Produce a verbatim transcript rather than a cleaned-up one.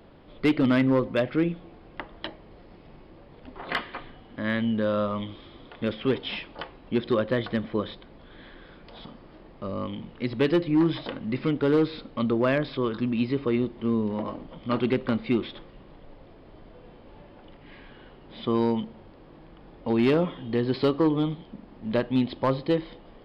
take a nine volt battery and um, your switch. You have to attach them first. So, um, it's better to use different colors on the wire, so it will be easier for you to uh, not to get confused. So over here there's a circle one, that means positive,